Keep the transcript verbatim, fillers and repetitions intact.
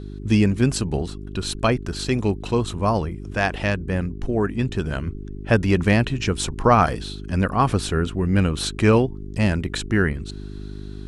The Invincibles, despite the single close volley that had been poured into them, had the advantage of surprise, and their officers were men of skill and experience.